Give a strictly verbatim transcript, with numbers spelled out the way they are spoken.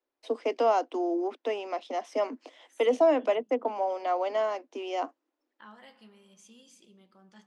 sujeto a tu gusto e imaginación. Pero eso me Sí. parece como una buena actividad. Ahora que me decís y me contás